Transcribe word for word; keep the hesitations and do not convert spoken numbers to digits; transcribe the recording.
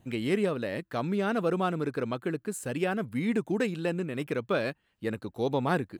எங்க ஏரியாவுல கம்மியான வருமானம் இருக்குற மக்களுக்கு சரியான வீடு கூட இல்லன்னு நினைக்கிறப்ப எனக்கு கோபமா இருக்கு.